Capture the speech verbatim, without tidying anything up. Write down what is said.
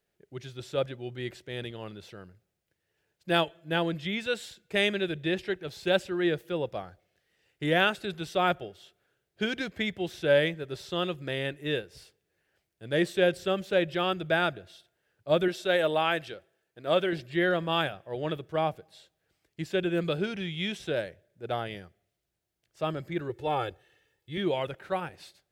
which is the subject we'll be expanding on in this sermon. Now, now when Jesus came into the district of Caesarea Philippi, he asked his disciples, "Who do people say that the Son of Man is?" And they said, "Some say John the Baptist, others say Elijah, and others Jeremiah or one of the prophets." He said to them, "But who do you say that I am?" Simon Peter replied, "You are the Christ,